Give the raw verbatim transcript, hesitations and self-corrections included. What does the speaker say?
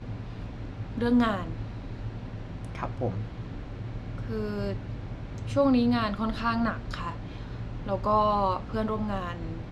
เรื่องงานครับผมคือช่วงนี้งานค่อนข้างหนักค่ะแล้วก็เพื่อนร่วมงาน